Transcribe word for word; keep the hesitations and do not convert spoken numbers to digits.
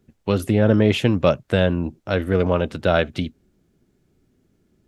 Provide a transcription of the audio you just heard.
was the animation, but then I really wanted to dive deep